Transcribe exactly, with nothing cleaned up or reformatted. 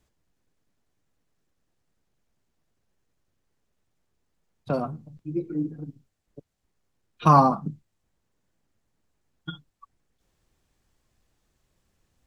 अच्छा। हाँ।